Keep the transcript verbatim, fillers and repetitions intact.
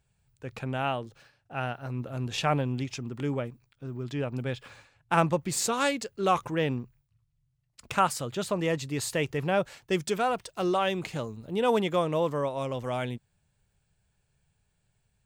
the canal uh, and, and the Shannon, Leitrim, the Blue Way. Uh, we'll do that in a bit. Um, but beside Loughrinn Castle, just on the edge of the estate, they've now they've developed a lime kiln. And you know when you're going over all over Ireland,